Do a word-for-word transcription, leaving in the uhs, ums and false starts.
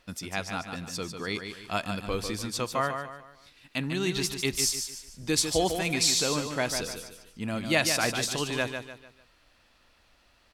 since he has not been so great uh, in the postseason so far. And really just, it's, this whole thing is so impressive. You know, yes, I just told you that